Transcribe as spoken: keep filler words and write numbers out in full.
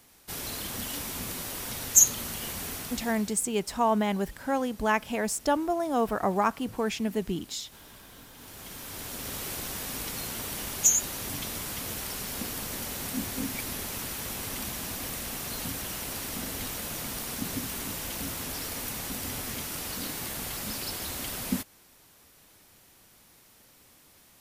Turned to see a tall man with curly black hair stumbling over a rocky portion of the beach.